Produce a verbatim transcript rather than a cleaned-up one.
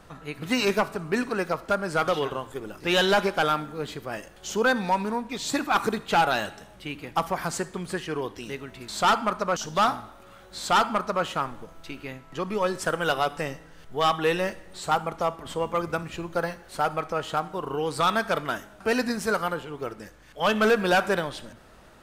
एक जी एक हफ्ते, बिल्कुल एक हफ्ता, मैं ज्यादा बोल रहा हूँ किबला। तो ये अल्लाह के कलाम का शिफा है। सूरह मोमिनून की सिर्फ आखिरी चार आयत है, ठीक है। अफ हसिबतुम से शुरू होती है, बिल्कुल ठीक। सात मरतबा सुबह, सात मरतबा शाम को, ठीक है। जो भी ऑयल सर में लगाते हैं वो आप ले लें, सात मरतबा सुबह पढ़ के दम शुरू करें, सात मरतबा शाम को, रोजाना करना है। पहले दिन से लगाना शुरू कर दें, ऑयल मतलब मिलाते रहें उसमें।